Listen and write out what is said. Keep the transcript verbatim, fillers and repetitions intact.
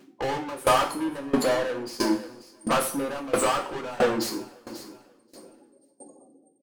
ਉਹ ਮਜ਼ਾਕ ਵੀ ਨਹੀਂ ਕਹਿ ਰਹੀ ਸੀ, ਬਸ ਮੇਰਾ ਮਜ਼ਾਕ ਉਡਾ ਰਹੀ ਸੀ।